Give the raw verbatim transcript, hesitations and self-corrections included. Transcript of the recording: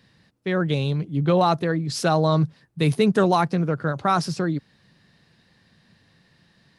fair game. You go out there, you sell them. They think they're locked into their current processor. You